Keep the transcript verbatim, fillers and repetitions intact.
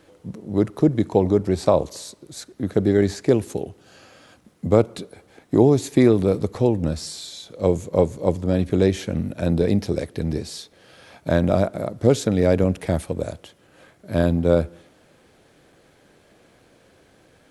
what could be called good results. You can be very skillful, but you always feel the, the coldness of, of, of the manipulation and the intellect in this. And I, personally, I don't care for that. And uh,